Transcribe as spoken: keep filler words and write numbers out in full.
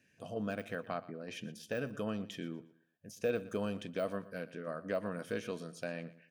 the whole Medicare population, instead of going to instead of going to government uh, to our government officials and saying,